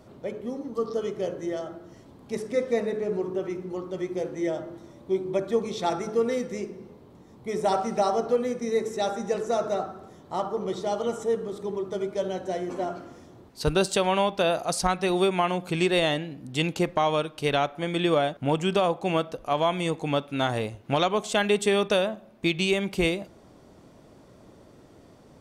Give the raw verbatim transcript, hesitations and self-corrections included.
भाई क्यों मुलतवी कर दिया, किसके कहने पे मुलतवी मुलतवी कर दिया? कोई बच्चों की शादी तो नहीं थी, कोई ज़ाती दावत तो नहीं थी, एक सियासी जलसा था, आपको मशावरत से उसको मुलतवी करना चाहिए था। संदसि चवणो त असां ते उहे माण्हू खिली रहिया आहिनि जिन खे पावर खैरात में मिलियो आहे। मौजूदा हुकूमत अवामी हुकूमत न आहे। मौला बख्श चांडे चयो त पी डी एम खे